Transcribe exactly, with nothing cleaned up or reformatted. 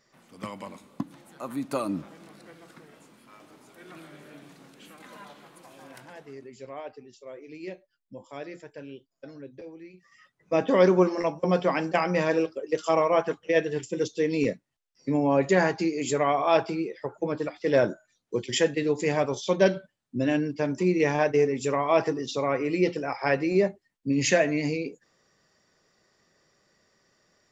תודה רבה לך. אביטן. هذه الإجراءات الإسرائيلية مخالفة للقانون الدولي وتعرب المنظمة عن دعمها لقرارات القيادة الفلسطينية في مواجهة إجراءات حكومة الاحتلال، وتشدد في هذا الصدد من أن تنفيذ هذه الإجراءات الإسرائيلية الأحادية من شأنه